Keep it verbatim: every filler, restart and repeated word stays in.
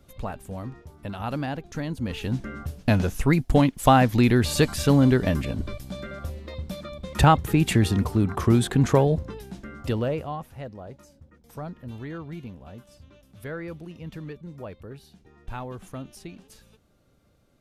platform, an automatic transmission, and the three point five liter six-cylinder engine. Top features include cruise control, delay-off headlights, front and rear reading lights, variably intermittent wipers, power front seats,